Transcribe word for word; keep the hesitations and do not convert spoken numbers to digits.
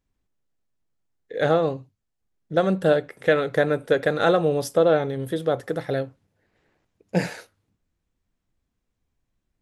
اه. لا، ما انت كان كانت كان قلم ومسطرة، يعني مفيش بعد كده حلاوة.